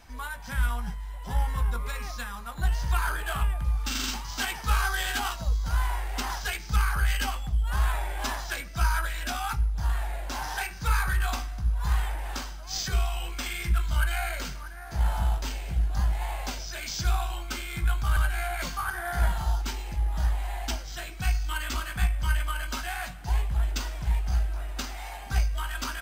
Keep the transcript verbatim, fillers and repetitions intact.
My town, home of the bass sound. Now let's fire it up. Say fire it up. Say fire it up. Say fire it up. Say fire it up. Show me the money. Say show me the money. Say make money, money, make money, money, money.